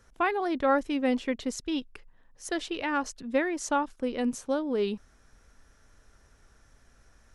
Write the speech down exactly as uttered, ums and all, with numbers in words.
Finally, Dorothy ventured to speak, so she asked very softly and slowly,